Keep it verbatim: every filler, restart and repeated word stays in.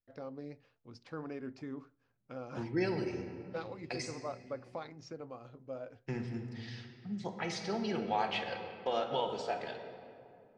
on me was Terminator two. Uh, Really? not what you I, think of s- about like fine cinema, but Mhm. I still need to watch it, but well, the second.